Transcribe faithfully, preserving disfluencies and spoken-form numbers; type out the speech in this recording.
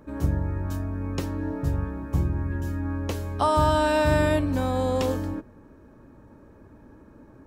Arnold.